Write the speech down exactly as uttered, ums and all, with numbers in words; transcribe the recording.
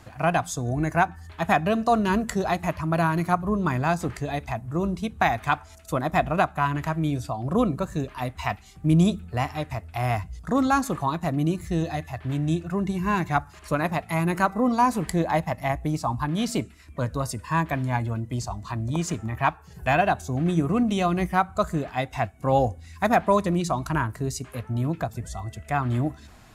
ระดับสูงนะครับ iPad เริ่มต้นนั้นคือ iPad ธรรมดานะครับรุ่นใหม่ล่าสุดคือ iPad รุ่นที่แปดครับส่วน iPad ระดับกลางนะครับมีอยู่สองรุ่นก็คือ iPad mini และ iPad Air รุ่นล่าสุดของ iPad mini คือ iPad mini รุ่นที่ห้าครับส่วน iPad Air นะครับรุ่นล่าสุดคือ iPad Air ปี สองพันยี่สิบ เปิดตัวสิบห้ากันยายนปี สองพันยี่สิบ นะครับและระดับสูงมีอยู่รุ่นเดียวนะครับก็คือ iPad Pro iPad Pro จะมีสองขนาดคือสิบเอ็ดนิ้วกับ สิบสองจุดเก้า นิ้ว